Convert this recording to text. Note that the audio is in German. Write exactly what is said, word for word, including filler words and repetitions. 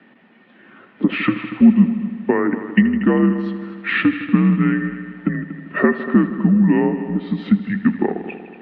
Das Schiff wurde bei Ingalls Shipbuilding in Pascagoula, Mississippi gebaut.